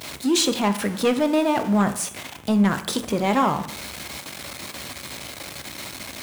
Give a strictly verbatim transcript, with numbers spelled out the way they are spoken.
You should have forgiven it at once and not kicked it at all.